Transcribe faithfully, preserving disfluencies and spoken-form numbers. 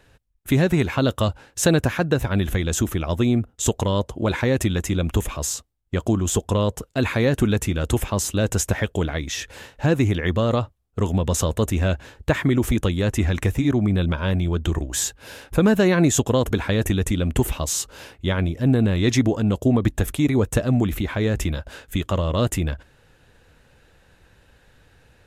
في هذه الحلقة سنتحدث عن الفيلسوف العظيم سقراط والحياة التي لم تفحص. يقول سقراط: الحياة التي لا تفحص لا تستحق العيش. هذه العبارة رغم بساطتها تحمل في طياتها الكثير من المعاني والدروس. فماذا يعني سقراط بالحياة التي لم تفحص؟ يعني أننا يجب أن نقوم بالتفكير والتأمل في حياتنا، في قراراتنا،